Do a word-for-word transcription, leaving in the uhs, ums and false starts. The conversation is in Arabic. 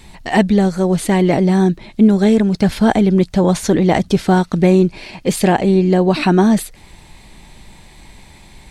أبلغ وسائل الإعلام أنه غير متفائل من التوصل إلى اتفاق بين إسرائيل وحماس.